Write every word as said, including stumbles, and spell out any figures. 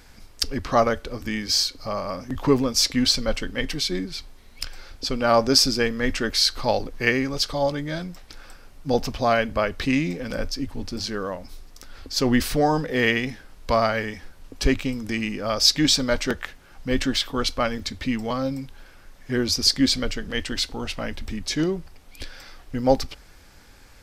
a product of these uh, equivalent skew symmetric matrices. So now this is a matrix called A, let's call it again, multiplied by P, and that's equal to zero. So we form A by taking the uh, skew symmetric matrix corresponding to P one. Here's the skew symmetric matrix corresponding to P two. We multiply